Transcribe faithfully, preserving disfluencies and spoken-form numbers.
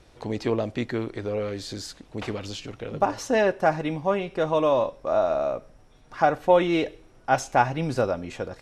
کمیته المپیک و اداره کمیته ورزش جور کرده. بحث تحریم هایی که حالا حرفای از تحریم زده می شده